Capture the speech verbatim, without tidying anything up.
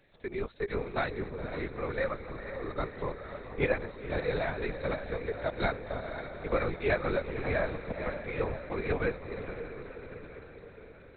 tenido serios daños, hay problemas, por lo tanto era necesaria la, la instalación de esta planta. Y bueno, hoy día con la actividad del partido hemos podido ver